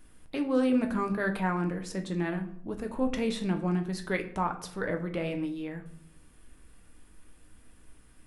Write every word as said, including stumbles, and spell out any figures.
"A William the Conqueror calendar," said Janetta, with a quotation of one of his great thoughts for every day in the year.